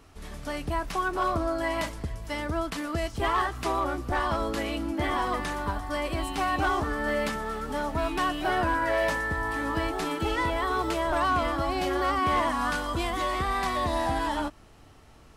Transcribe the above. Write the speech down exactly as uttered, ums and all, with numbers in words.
Play cat form only, feral druid cat form prowling now. Our play is cat only, no I'm not furry. Druid kitty meow meow prowling now.